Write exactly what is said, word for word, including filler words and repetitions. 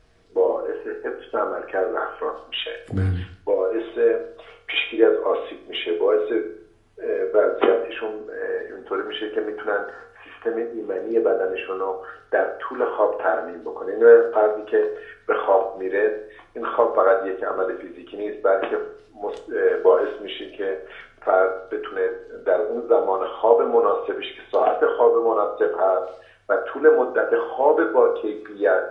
باعث حفظ عملکرد افراد میشه، بله. باعث پیشگیری از آسیب میشه، باعث وضعیتشون اینطوری میشه که میتونن سیستم ایمنی بدنشون رو در طول خواب ترمیم بکنه. این فردی که به خواب میره، این خواب فقط یک عمل فیزیکی نیست، بلکه باعث میشه که فرد بتونه در اون زمان خواب مناسبش که ساعت خواب مناسب هست و طول مدت خواب با کیفیت